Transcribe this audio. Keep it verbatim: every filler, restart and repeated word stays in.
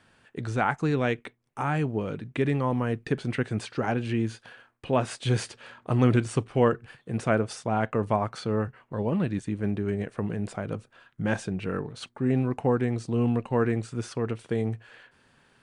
exactly like I would, getting all my tips and tricks and strategies, plus just unlimited support inside of Slack or Voxer, or one lady's even doing it from inside of Messenger, with screen recordings, Loom recordings, this sort of thing.